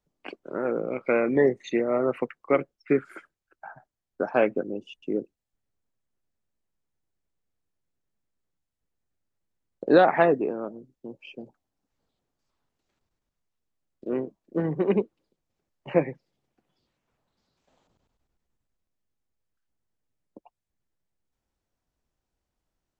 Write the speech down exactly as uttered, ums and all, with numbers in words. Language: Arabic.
آه ماشي، أنا فكرت في في حاجة. ماشي يلا. لا عادي، آه، مش